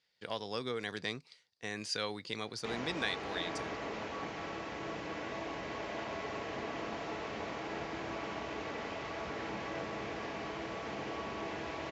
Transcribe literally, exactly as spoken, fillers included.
all the logo and everything. And so we came up with something midnight oriented.